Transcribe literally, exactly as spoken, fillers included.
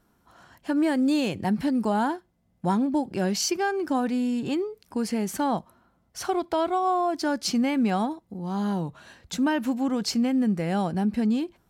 현미 언니, 남편과 왕복 열 시간 거리인 곳에서 서로 떨어져 지내며 와우 주말 부부로 지냈는데요. 남편이